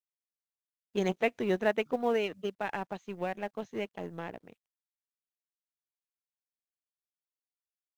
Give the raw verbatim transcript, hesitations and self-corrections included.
Y en efecto, yo traté como de, de apaciguar la cosa y de calmarme.